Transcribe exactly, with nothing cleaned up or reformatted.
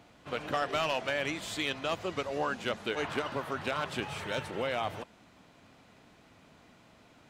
But Carmelo, man, he's seeing nothing but orange up there. Jumper for Doncic. That's way off.